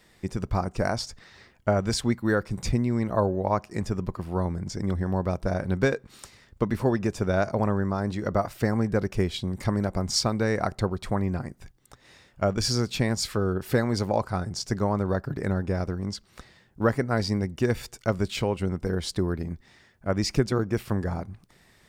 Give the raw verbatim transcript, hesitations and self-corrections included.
To the podcast. Uh, this week we are continuing our walk into the book of Romans, and you'll hear more about that in a bit. But before we get to that, I want to remind you about family dedication coming up on Sunday, October twenty-ninth. Uh, this is a chance for families of all kinds to go on the record in our gatherings, recognizing the gift of the children that they are stewarding. Uh, these kids are a gift from God.